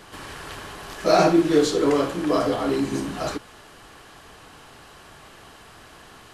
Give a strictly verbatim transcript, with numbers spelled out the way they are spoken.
فأهل البيت صلوات الله عليهم